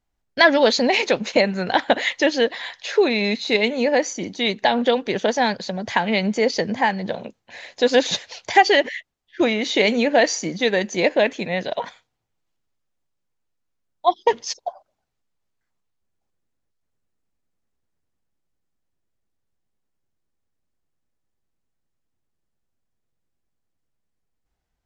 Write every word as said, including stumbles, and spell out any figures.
那如果是那种片子呢，就是处于悬疑和喜剧当中，比如说像什么《唐人街神探》那种，就是它是处于悬疑和喜剧的结合体那种。